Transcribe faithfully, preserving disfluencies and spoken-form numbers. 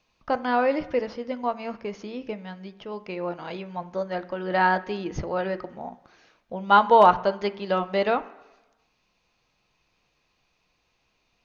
carnavales, pero sí tengo amigos que sí, que me han dicho que bueno, hay un montón de alcohol gratis y se vuelve como un mambo bastante quilombero.